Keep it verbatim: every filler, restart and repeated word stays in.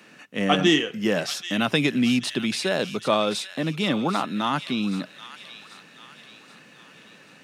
And I did. Yes, and I think it needs to be said because, and again, we're not knocking